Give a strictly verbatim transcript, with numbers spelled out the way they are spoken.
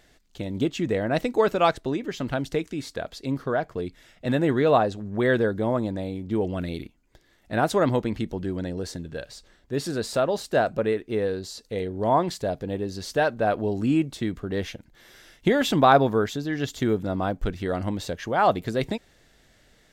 can get you there. And I think Orthodox believers sometimes take these steps incorrectly, and then they realize where they're going and they do a one eighty. And that's what I'm hoping people do when they listen to this. This is a subtle step, but it is a wrong step, and it is a step that will lead to perdition. Here are some Bible verses. There's just two of them I put here on homosexuality, because I think